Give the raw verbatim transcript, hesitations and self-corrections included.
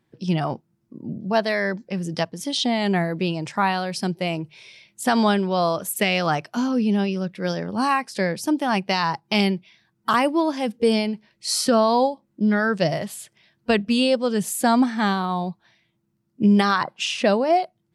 you know, whether it was a deposition or being in trial or something, someone will say like, oh, you know, you looked really relaxed or something like that. And I will have been so nervous, but be able to somehow not show it